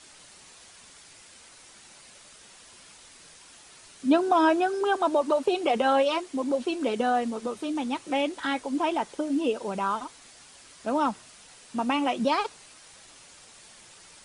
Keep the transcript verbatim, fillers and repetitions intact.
nhưng mà nhưng nhưng mà một bộ phim để đời em, một bộ phim để đời, một bộ phim mà nhắc đến ai cũng thấy là thương hiệu ở đó, đúng không, mà mang lại giá